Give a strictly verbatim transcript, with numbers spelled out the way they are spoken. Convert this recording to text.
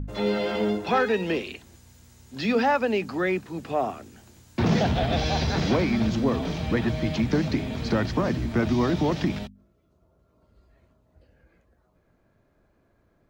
Pardon me. Do you have any Grey Poupon? Wayne's World, rated P G thirteen, starts Friday, February fourteenth.